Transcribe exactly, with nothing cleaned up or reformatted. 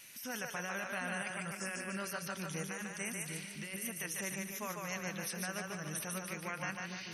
Uso de la palabra para dar a conocer algunos datos relevantes de este tercer informe relacionado con el estado que guardan